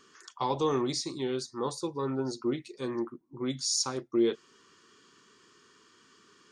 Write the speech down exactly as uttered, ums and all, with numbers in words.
Although in recent years most of London's Greek and Greek Cypriot